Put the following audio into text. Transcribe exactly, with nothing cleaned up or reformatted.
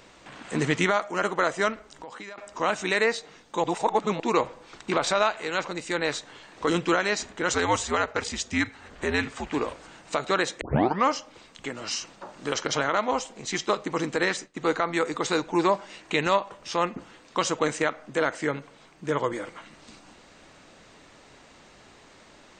En definitiva, una recuperación cogida con alfileres, con un foco muy duro y basada en unas condiciones coyunturales que no sabemos si van a persistir en el futuro. Factores externos que nos, de los que nos alegramos, insisto, tipos de interés, tipo de cambio y coste del crudo, que no son consecuencia de la acción del Gobierno.